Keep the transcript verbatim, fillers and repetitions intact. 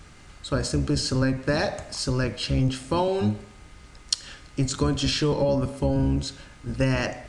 So I simply select that, select change phone. It's going to show all the phones that